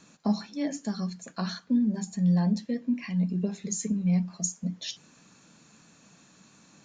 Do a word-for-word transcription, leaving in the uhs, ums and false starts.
Auch hier ist darauf zu achten, dass den Landwirten keine überflüssigen Mehrkosten entstehen.